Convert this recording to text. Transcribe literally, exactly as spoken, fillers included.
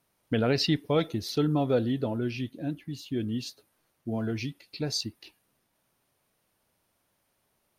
Mais la réciproque est seulement valide en logique intuitionniste ou en logique classique.